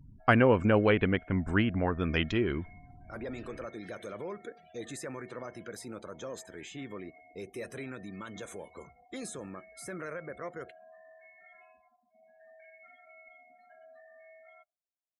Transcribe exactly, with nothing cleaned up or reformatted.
I know of no way to make them breed more than they do. Abbiamo incontrato il gatto e la volpe e ci siamo ritrovati persino tra giostre, scivoli e teatrino di mangiafuoco. Insomma, sembrerebbe proprio che...